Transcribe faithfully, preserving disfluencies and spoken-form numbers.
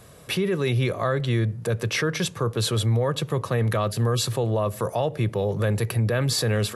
Repeatedly, he argued that the church's purpose was more to proclaim God's merciful love for all people than to condemn sinners